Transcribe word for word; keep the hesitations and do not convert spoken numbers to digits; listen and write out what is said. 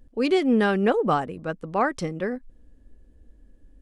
We didn't know nobody but the bartender.